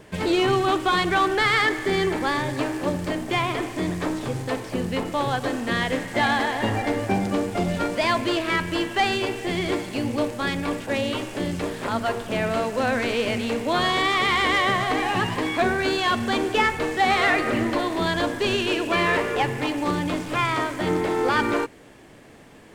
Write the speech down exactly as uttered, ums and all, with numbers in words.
You will find romancing while your folks are dancing, a kiss or two before the night is done. There'll be happy faces, you will find no traces of a care or worry anywhere. Hurry up and get there, you will want to be where everyone is having lots of